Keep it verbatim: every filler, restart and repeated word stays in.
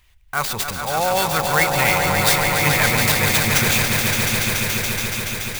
Esselstyn, all the great names in evidence-based nutrition.